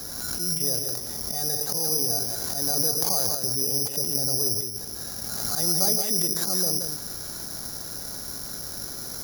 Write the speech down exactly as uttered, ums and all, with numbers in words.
Egypt, Anatolia, and other parts of the ancient Middle East. I invite you to come and